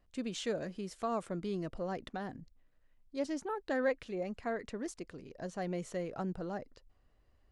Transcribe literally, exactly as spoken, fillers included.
To be sure, he's far from being a polite man, yet is not directly and characteristically, as I may say, unpolite.